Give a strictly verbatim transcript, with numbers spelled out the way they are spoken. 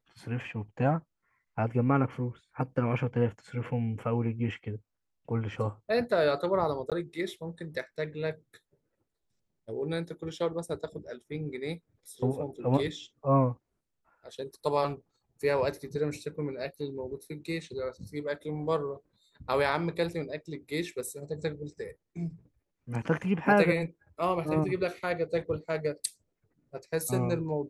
تصرفش وبتاع، هتجمع لك فلوس حتى لو عشرة آلاف تصرفهم في أول الجيش كده كل شهر. انت يعتبر على مدار الجيش ممكن تحتاج لك، لو قلنا انت كل شهر مثلا هتاخد ألفين جنيه هو تصرفهم في هو الجيش. اه عشان انت طبعا في اوقات كتيرة مش هتاكل من الاكل الموجود في الجيش، ده هتجيب اكل من بره. او يا عم كلت من اكل الجيش بس محتاج تاكل تاني. محتاج تجيب محتاج حاجة. انت اه محتاج اه تجيب لك حاجة تاكل حاجة. هتحس ان اه الموضوع